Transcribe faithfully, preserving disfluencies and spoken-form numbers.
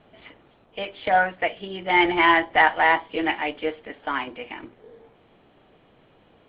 it shows that he then has that last unit I just assigned to him.